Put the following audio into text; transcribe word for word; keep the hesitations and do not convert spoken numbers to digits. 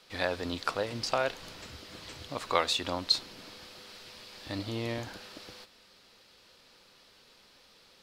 You have any clay inside? Of course you don't. And here...